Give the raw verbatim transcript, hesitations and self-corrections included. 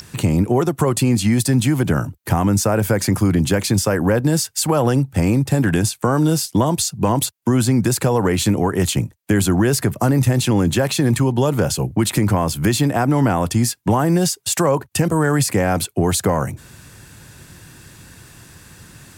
or the proteins used in Juvederm. Common side effects include injection site redness, swelling, pain, tenderness, firmness, lumps, bumps, bruising, discoloration, or itching. There's a risk of unintentional injection into a blood vessel, which can cause vision abnormalities, blindness, stroke, temporary scabs, or scarring.